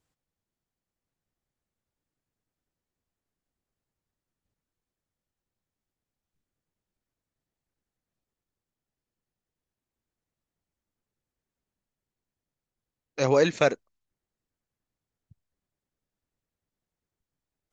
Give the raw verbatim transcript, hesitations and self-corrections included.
هو ايه الفرق؟